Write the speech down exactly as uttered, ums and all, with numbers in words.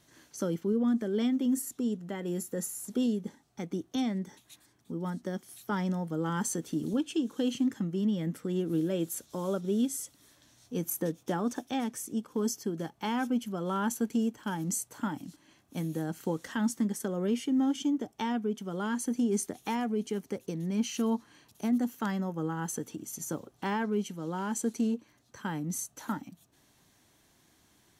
So if we want the landing speed, that is the speed at the end, we want the final velocity. Which equation conveniently relates all of these? It's the delta x equals to the average velocity times time. And the, for constant acceleration motion, the average velocity is the average of the initial and the final velocities. So average velocity times time.